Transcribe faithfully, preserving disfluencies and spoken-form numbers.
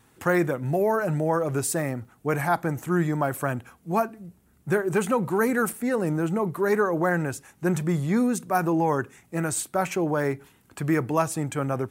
Pray that more and more of the same would happen through you, my friend. What there, there's no greater feeling, there's no greater awareness than to be used by the Lord in a special way to be a blessing to another person.